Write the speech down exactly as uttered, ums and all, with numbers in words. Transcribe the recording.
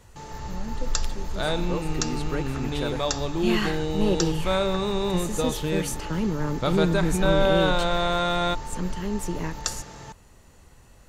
أني مغلوب فانتصر ففتحنا